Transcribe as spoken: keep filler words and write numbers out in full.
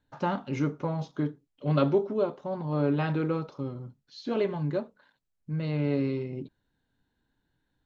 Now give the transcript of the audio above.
Martin, je pense que on a beaucoup à apprendre euh, l'un de l'autre euh, sur les mangas, mais